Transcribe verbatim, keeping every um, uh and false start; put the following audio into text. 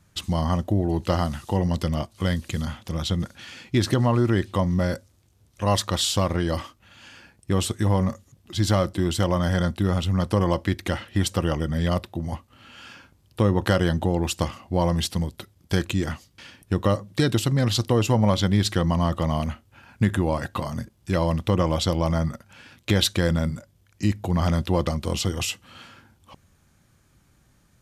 Maahan kuuluu tähän kolmantena lenkkinä tällaisen iskelmälyriikkamme raskas sarja, johon sisältyy sellainen heidän työhön sellainen todella pitkä historiallinen jatkumo. Toivo Kärjän koulusta valmistunut tekijä, joka tietyssä mielessä toi suomalaisen iskelmän aikanaan nykyaikaan ja on todella sellainen keskeinen ikkuna hänen tuotantonsa, jos